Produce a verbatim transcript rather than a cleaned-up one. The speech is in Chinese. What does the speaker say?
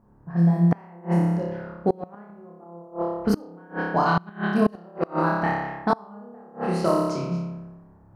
很难带。对，我妈妈也有把我，不是我妈，我阿妈，因为我小时候有阿妈带，然后我阿妈就带我去收金。